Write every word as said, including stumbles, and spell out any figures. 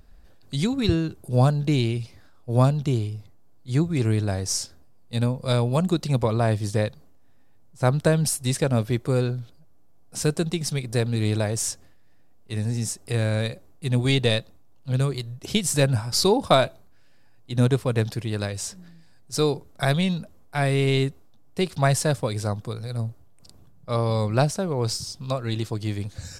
You will one day, one day, you will realize, you know, uh, one good thing about life is that sometimes these kind of people, certain things make them realize in this, uh, in a way that, you know, it hits them so hard in order for them to realize. Mm. So, I mean, I take myself for example, you know, uh, last time I was not really forgiving.